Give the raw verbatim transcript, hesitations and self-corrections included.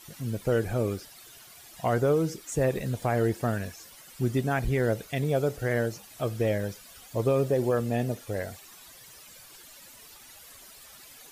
in the third hose, are those said in the fiery furnace. We did not hear of any other prayers of theirs, although they were men of prayer.